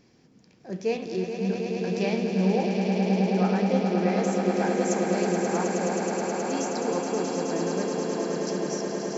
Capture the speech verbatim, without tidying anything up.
Again, if no, again no, you are under duress regardless of where you are. Please do approach the relevant authorities.